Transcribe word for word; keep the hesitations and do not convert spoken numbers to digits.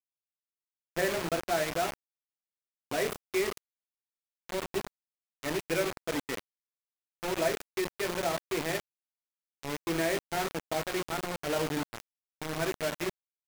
छह नंबर का आएगा लाइफ स्केच और यानी ग्रंथ परिचय। तो लाइफ स्केच के अंदर आपके हैं इनायत खान, मुस्ताकिर खान और अलाउद्दीन खान, हमारे प्राचीन